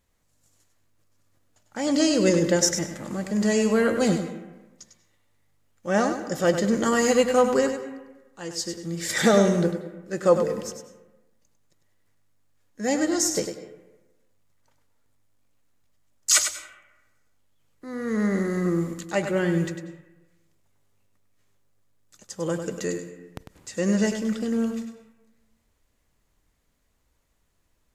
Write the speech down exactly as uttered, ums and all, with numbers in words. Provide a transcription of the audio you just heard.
I can tell you where the dust came from. I can tell you where it went. Well, if I didn't know I had a cobweb, I certainly found the cobwebs. They were dusty. Mmm, I groaned. That's all I could do. Turn the vacuum cleaner off.